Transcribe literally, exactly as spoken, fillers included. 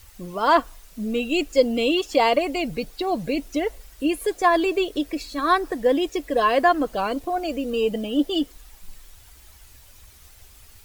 वाह्, मिगी चेन्नई शैह्रे दे बिच्चो बिच्च इस चाल्ली दी इक शांत ग'ली च कराए दा मकान थ्होने दी मेद नेईं ही।